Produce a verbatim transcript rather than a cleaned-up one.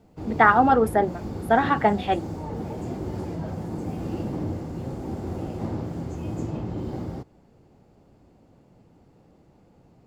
بتاع عمر وسلمى، صراحة كان حلو.